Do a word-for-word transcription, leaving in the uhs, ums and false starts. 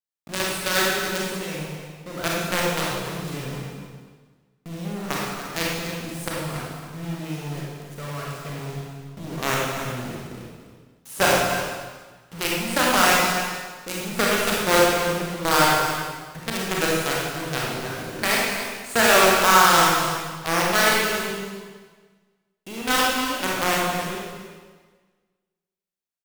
Now start listening from episode one to two. You rock. I thank you so much. You mean so much to me. You are amazing. So, thank you so much. Thank you for the support and the love. I'm going to give us stuff from that, okay? So, um, already email me or already